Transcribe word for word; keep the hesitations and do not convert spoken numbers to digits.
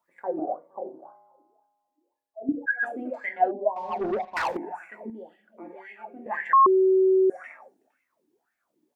害我害我。I think I know why you hide from me.